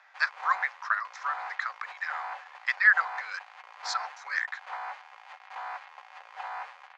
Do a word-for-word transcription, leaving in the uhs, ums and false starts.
That Rogan crowd's running the company now, and they're no good. Some quick.